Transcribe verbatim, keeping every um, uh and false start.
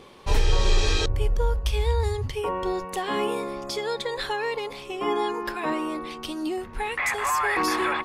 People killing, people dying, children hurting, hear them crying. Can you practice what you